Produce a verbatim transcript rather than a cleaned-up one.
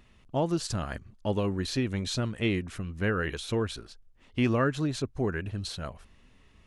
All this time, although receiving some aid from various sources, he largely supported himself.